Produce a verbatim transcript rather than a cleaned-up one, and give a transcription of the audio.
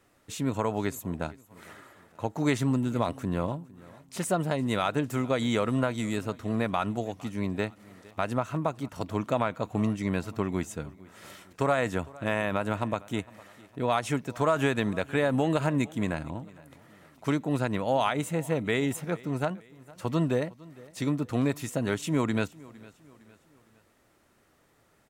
열심히 걸어보겠습니다. 걷고 계신 분들도 많군요. 칠삼사이 님, 아들 둘과 이 여름 나기 위해서 동네 만보 걷기 중인데 마지막 한 바퀴 더 돌까 말까 고민 중이면서 돌고 있어요. 돌아야죠. 네, 마지막 한 바퀴. 이거 아쉬울 때 돌아줘야 됩니다. 그래야 뭔가 한 느낌이 나요. 구육공사 님, 어, 아이 셋에 매일 새벽 등산? 저던데 지금도 동네 뒷산 열심히 오르면서